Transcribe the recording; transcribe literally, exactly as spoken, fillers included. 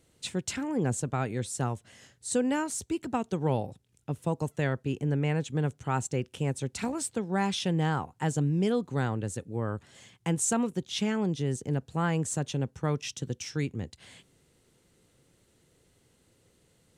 for telling us about yourself. So now speak about the role of focal therapy in the management of prostate cancer. Tell us the rationale as a middle ground, as it were, and some of the challenges in applying such an approach to the treatment.